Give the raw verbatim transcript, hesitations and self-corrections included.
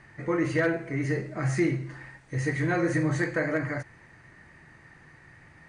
policial que dice así: seccional decimosexta Granja